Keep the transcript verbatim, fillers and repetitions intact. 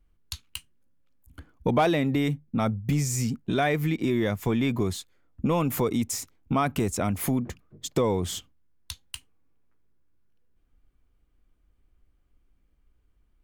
Obalende na busy, lively area for Lagos, known for its markets and food stalls.